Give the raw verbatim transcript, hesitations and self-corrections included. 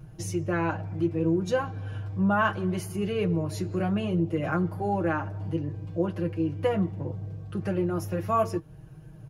Università di Perugia, ma investiremo sicuramente ancora, del, oltre che il tempo, tutte le nostre forze